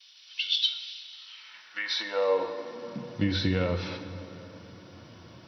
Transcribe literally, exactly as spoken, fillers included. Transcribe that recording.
Just V C O, V C F.